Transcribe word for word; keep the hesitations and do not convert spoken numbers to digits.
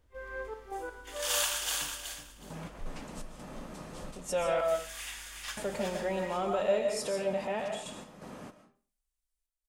It's our African green mamba eggs starting to hatch.